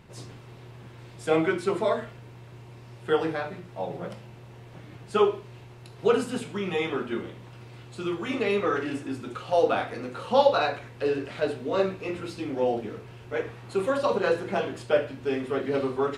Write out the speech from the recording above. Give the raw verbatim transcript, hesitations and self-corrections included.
Sound good so far? Fairly happy? All right. So what is this renamer doing? So the renamer is, is the callback, and the callback is, has one interesting role here, right? So first off, it has the kind of expected things, right? You have a virtual